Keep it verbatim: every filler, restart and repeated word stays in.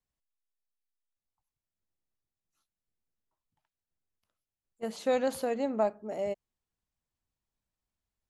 Ya şöyle söyleyeyim bak,